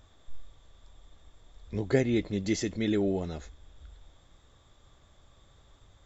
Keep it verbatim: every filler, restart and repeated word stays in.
ну гореть мне десять миллионов